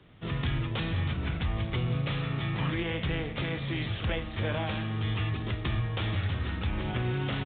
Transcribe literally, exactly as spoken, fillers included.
Quiete che si spezzerai.